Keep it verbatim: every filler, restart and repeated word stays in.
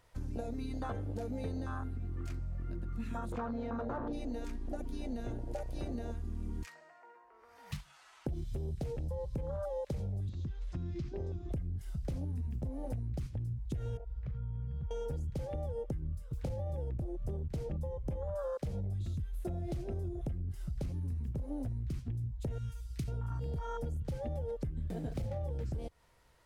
Love me now, love me now. House on me, I'm lucky enough, lucky enough, lucky enough.